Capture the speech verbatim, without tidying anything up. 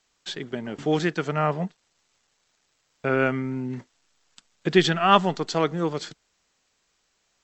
Ik ben uh, voorzitter vanavond. Um, het is een avond, dat zal ik nu al wat vertellen.